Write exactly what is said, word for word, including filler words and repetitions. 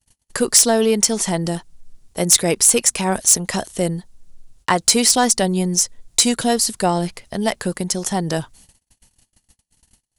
Cook slowly until tender, then scrape six carrots and cut thin. Add two sliced onions, two cloves of garlic and let cook until tender.